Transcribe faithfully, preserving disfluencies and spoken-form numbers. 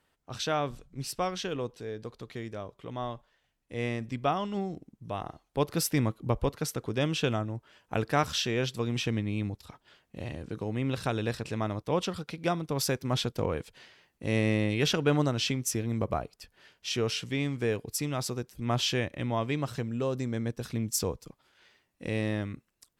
עכשיו, מספר שאלות, דוקטור קידר, כלומר, דיברנו בפודקאסטים, בפודקאסט הקודם שלנו על כך שיש דברים שמניעים אותך וגורמים לך ללכת למען המטרות שלך, כי גם אתה עושה את מה שאתה אוהב. יש הרבה מאוד אנשים צעירים בבית שיושבים ורוצים לעשות את מה שהם אוהבים, אך הם לא יודעים באמת איך למצוא אותו.